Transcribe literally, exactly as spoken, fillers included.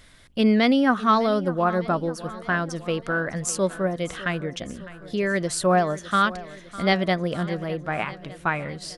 In many a hollow, the water bubbles with clouds of vapor and sulfuretted hydrogen. Here, the soil is hot and evidently underlaid by active fires.